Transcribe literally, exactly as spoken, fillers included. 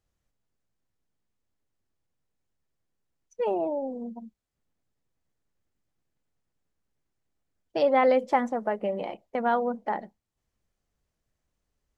Sí, sí, dale chance para que veas, te va a gustar.